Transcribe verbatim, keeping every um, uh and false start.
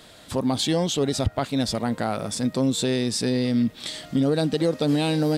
formación sobre esas páginas arrancadas. Entonces, eh, mi novela anterior terminaba en el noventa